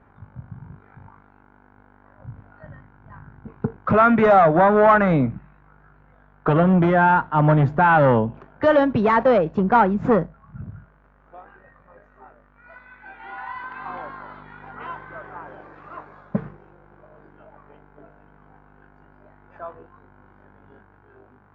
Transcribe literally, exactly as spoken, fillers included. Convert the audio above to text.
Colombia, one warning. Colombia amonestado. 哥伦比亚队警告一次。